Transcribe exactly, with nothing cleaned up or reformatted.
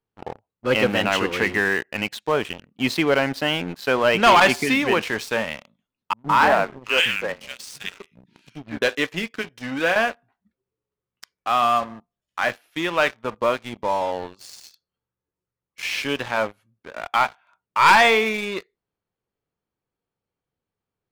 Like and eventually. Then I would trigger an explosion. You see what I'm saying? So like, no, it, I it see what you're saying. Yeah, I'm just saying, just saying that if he could do that, um, I feel like the buggy balls should have. I I